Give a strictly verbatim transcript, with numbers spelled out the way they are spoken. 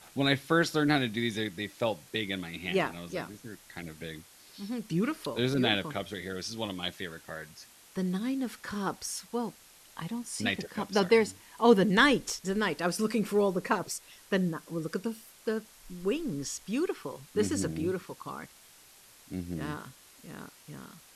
When I first learned how to do these, they, they felt big in my hand. Yeah, and I was yeah. like, these are kind of big. Mm-hmm. Beautiful. There's a beautiful. Nine of Cups right here. This is one of my favorite cards. The Nine of Cups. Well, I don't see Knight the cup. Cups, no, there's oh the Knight. The Knight. I was looking for all the cups. The well, look at the the wings. Beautiful. This mm-hmm. is a beautiful card. Mm-hmm. Yeah, yeah, yeah.